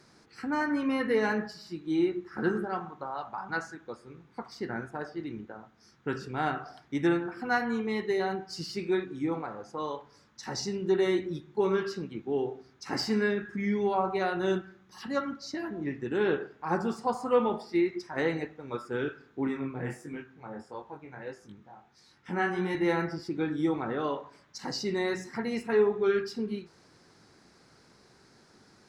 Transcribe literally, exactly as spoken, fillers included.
하나님에 대한 지식이 다른 사람보다 많았을 것은 확실한 사실입니다. 그렇지만 이들은 하나님에 대한 지식을 이용하여서 자신들의 이권을 챙기고 자신을 부유하게 하는 파렴치한 일들을 아주 서스럼 없이 자행했던 것을 우리는 말씀을 통하여서 확인하였습니다. 하나님에 대한 지식을 이용하여 자신의 사리사욕을 챙기고